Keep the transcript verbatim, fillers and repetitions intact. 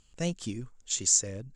"Thank you," she said.